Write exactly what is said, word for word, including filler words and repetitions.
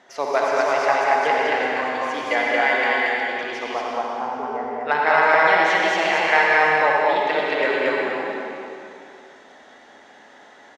Sobat selesaikan saja dengan kondisi dada yang dimiliki sobat-sobat mampu ya. Langkah-langkahnya di sini saya akan copy terlebih dahulu.